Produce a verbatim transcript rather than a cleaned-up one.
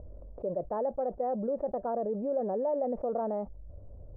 எங்க தலைப்படத்தை ப்ளூ சட்டக்கார ரிவ்யூல நல்லா இல்லைன்னு சொல்றானே.